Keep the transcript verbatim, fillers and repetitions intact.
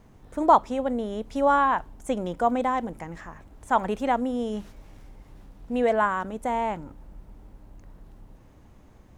เพิ่งบอกพี่วันนี้พี่ว่าสิ่งนี้ก็ไม่ได้เหมือนกันค่ะสองอาทิตย์ที่แล้วมีมีเวลาไม่แจ้ง